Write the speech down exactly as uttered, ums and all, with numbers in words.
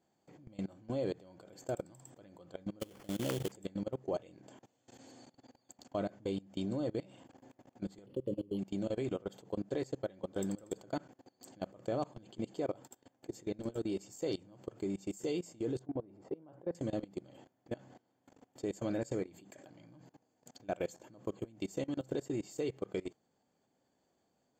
menos nueve tengo que restar, ¿no? Para encontrar el número que pone nueve, que sería el número cuarenta. Ahora veintinueve, ¿no es cierto? Tengo veintinueve y lo resto con trece para encontrar el número que está acá, en la parte de abajo, en la esquina izquierda, que sería el número dieciséis, ¿no? Porque dieciséis, si yo le sumo dieciséis más trece me da veintinueve, ¿ya? De esa manera se verifica también, ¿no? La resta, ¿no? Porque veintiséis menos trece, dieciséis, porque